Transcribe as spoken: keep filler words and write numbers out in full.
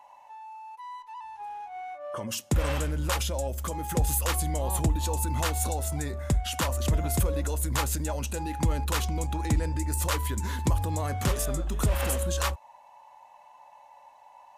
Komm, sperr mal deine Lauscher auf, komm, mir Flows ist aus die Maus, hol dich aus dem Haus raus, nee, Spaß, ich meine, du bist völlig aus dem Häuschen, ja, und ständig nur enttäuschen und du elendiges Häufchen, mach doch mal ein Päuschen, damit du Kraft hast, nicht ab.